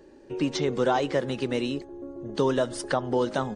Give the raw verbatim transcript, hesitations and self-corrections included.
पीछे बुराई करने की मेरी दो लफ्ज कम बोलता हूँ।